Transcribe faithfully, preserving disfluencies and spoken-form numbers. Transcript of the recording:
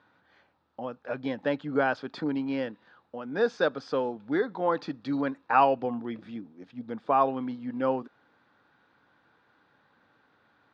On, again, thank you guys for tuning in. On this episode, we're going to do an album review. If you've been following me, you know